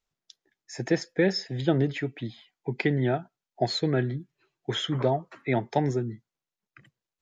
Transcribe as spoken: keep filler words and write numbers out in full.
Cette espèce vit en Éthiopie, au Kenya, en Somalie, au Soudan et en Tanzanie.